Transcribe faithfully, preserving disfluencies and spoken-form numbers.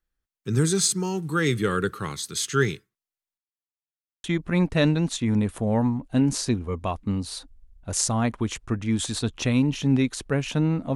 and there's a small graveyard across the street. Superintendent's uniform and silver buttons, a sight which produces a change in the expression of